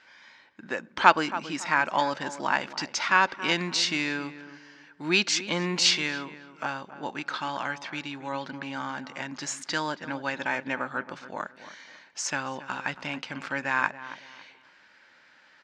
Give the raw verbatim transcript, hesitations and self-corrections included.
that probably he's had all of his life, to tap into, reach into uh, what we call our three D world and beyond, and distill it in a way that I have never heard before. So uh, I thank him for that.